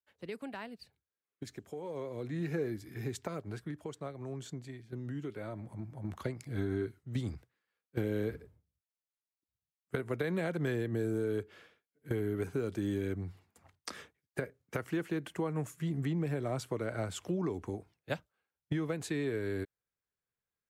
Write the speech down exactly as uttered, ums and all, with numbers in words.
Så det er jo kun dejligt. Vi skal prøve at lige her i, her i starten, der skal vi lige prøve at snakke om nogle af sådan de, de myter, der er om, om, omkring øh, vin. Øh, hvordan er det med, med øh, hvad hedder det, øh, der, der er flere og flere, du har nogle vin, vin med her, Lars, hvor der er skruelåg på. Ja. Vi er jo vant til, øh,